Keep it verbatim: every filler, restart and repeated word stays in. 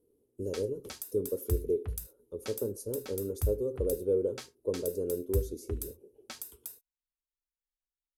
La vela té un perfil grec, em fa pensar en una estàtua que vaig veure quan vaig anar amb tu a Sicília.